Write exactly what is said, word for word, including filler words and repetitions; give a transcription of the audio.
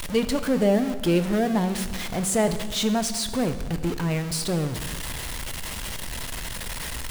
They took her there, gave her a knife, and said she must scrape at the iron stove.